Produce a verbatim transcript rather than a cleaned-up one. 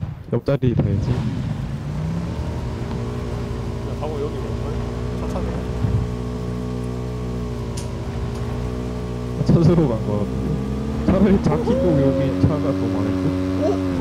옆자리 돼야지. 야, 가고 여기 왜 천천히 해. 차수로 간 거 같은데. 차라리 자기 쪽 여기 차가 더 많은데? 어?